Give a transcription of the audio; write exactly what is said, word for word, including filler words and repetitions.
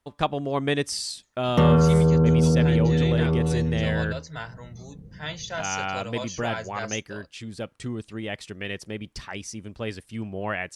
a couple more minutes of maybe Semi Ojeleye gets in there. Uh, maybe Brad Wanamaker chews up two or three extra minutes. Maybe Tice even plays a few more at